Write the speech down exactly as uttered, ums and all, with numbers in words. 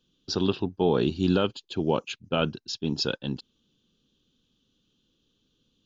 As a little boy, he loved to watch Bud Spencer and